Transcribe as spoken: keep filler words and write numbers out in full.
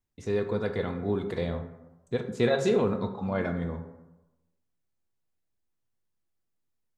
y se dio cuenta que era un ghoul, creo. ¿Cier- ¿Si era así o, no? ¿O cómo era, amigo?